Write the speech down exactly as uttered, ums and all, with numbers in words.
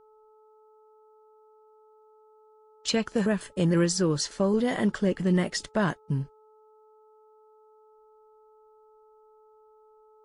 Check the ref in the resource folder and click the Next button.